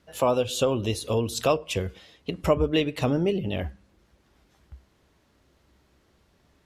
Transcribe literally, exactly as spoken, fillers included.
If Father sold this old sculpture, he'd probably become a millionaire.